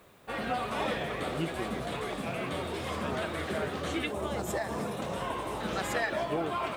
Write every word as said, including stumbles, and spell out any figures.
Tá sério? Tá sério?